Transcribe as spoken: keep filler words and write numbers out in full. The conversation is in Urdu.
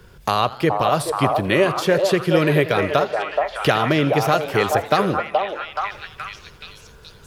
آپ کے پاس کتنے اچھے اچھے کھلونے ہیں کانتا۔ کیا میں ان کے ساتھ کھیل سکتا ہوں؟